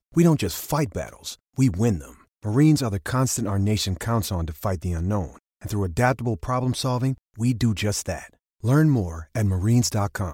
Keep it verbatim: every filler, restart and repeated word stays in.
We don't just fight battles, we win them. Marines are the constant our nation counts on to fight the unknown. And through adaptable problem solving, we do just that. Learn more at marines dot com.